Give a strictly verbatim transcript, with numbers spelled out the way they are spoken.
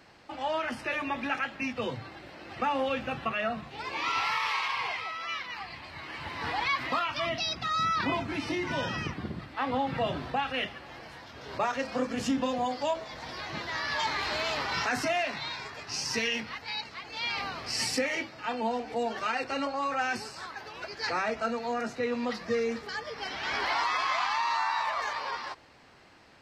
Oras kayo maglakad dito, ma-hold up ba kayo? Bakit progresibo ang Hong Kong? Bakit? Bakit progresibo ang Hong Kong? Kasi safe. Safe ang Hong Kong. Kahit anong oras, kahit anong oras kayong mag-date,